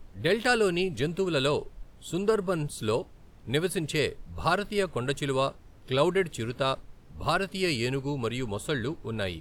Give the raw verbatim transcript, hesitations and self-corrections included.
డెల్టాలోని జంతువులలో సుందర్బన్స్లో నివసించే భారతీయ కొండచిలువ, క్లౌడెడ్ చిరుత, భారతీయ ఏనుగు మరియు మొసళ్ళు ఉన్నాయి.